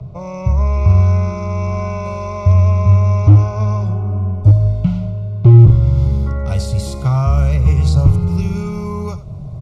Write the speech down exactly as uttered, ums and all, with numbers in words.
I see skies of blue